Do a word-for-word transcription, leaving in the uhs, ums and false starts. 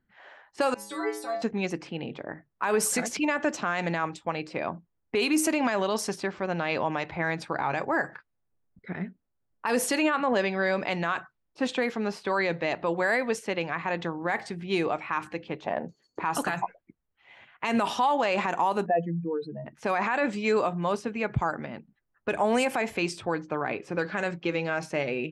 So the story starts with me as a teenager. I was sixteen at the time, and now I'm twenty-two, babysitting my little sister for the night while my parents were out at work. Okay. I was sitting out in the living room, and not to stray from the story a bit, but where I was sitting, I had a direct view of half the kitchen past okay. the hallway. And the hallway had all the bedroom doors in it. So I had a view of most of the apartment, but only if I faced towards the right. So they're kind of giving us a